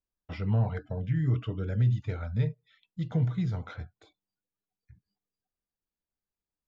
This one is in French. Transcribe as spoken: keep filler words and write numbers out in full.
largement répandue autour de la Méditerranée, y compris en Crète.